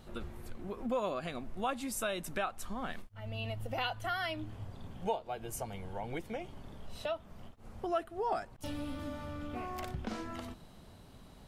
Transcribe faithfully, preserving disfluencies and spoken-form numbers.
The, whoa, hang on. Why'd you say it's about time? I mean, it's about time. What, like there's something wrong with me? Sure. Well, like what?